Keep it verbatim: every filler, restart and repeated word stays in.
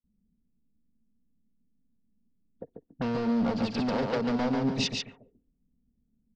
Ähm, also ich bin da auch einer Meinung, ich,